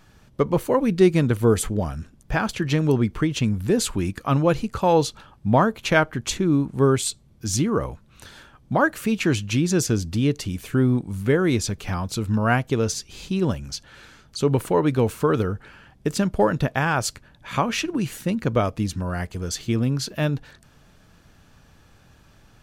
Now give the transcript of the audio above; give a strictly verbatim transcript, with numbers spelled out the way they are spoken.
But before we dig into verse one, Pastor Jim will be preaching this week on what he calls Mark chapter two, verse zero. Mark features Jesus' deity through various accounts of miraculous healings. So before we go further, it's important to ask, how should we think about these miraculous healings, and